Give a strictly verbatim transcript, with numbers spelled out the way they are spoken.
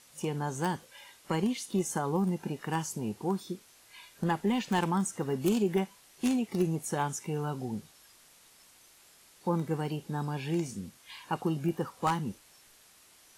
назад парижские салоны прекрасной эпохи, на пляж Нормандского берега или к Венецианской лагуне. Он говорит нам о жизни, о кульбитах памяти,